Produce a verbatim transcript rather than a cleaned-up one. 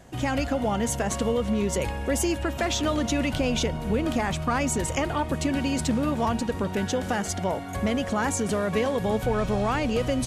County Kiwanis Festival of Music. Receive professional adjudication, win cash prizes, and opportunities to move on to the provincial festival. Many classes are available for a variety of instruments.